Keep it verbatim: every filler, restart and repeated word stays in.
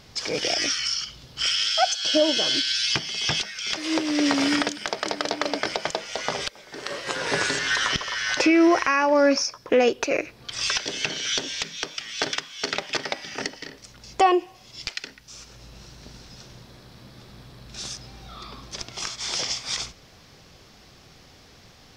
You're dead. Let's kill them. Two hours later. Done.